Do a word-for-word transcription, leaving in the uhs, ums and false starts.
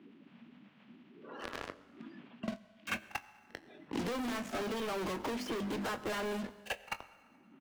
Duma sambe longgo kusi di bap lami.